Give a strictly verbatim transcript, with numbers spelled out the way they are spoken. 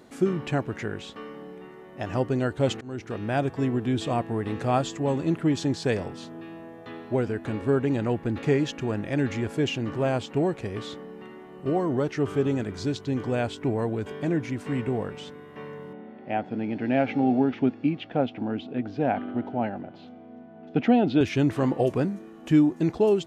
food temperatures, and helping our customers dramatically reduce operating costs while increasing sales. Whether converting an open case to an energy-efficient glass door case, or retrofitting an existing glass door with energy-free doors, Anthony International works with each customer's exact requirements. The transition from open to enclosed